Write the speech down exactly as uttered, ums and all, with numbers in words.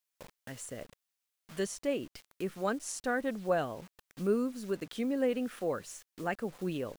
I said. The state, if once started well, moves with accumulating force, like a wheel.